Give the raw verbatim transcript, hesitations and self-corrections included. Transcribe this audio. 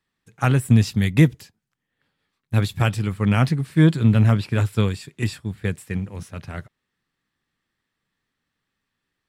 alles nicht mehr gibt. Da habe ich ein paar Telefonate geführt und dann habe ich gedacht, so, ich, ich rufe jetzt den Ostertag.